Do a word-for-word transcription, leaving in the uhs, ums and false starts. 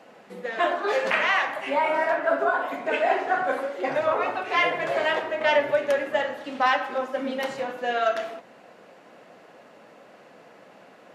Ja, ja, dokładnie. În momentul în care personajul pe care voi doriți să-l schimbați o să vină și o să